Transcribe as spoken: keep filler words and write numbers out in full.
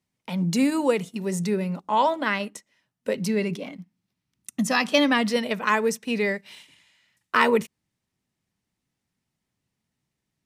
and do what he was doing all night, but do it again. And so I can't imagine if I was Peter, I would